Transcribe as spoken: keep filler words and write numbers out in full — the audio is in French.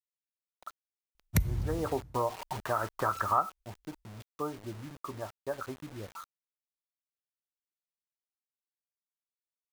Les aéroports en caractère gras sont ceux qui disposent de lignes commerciales régulières.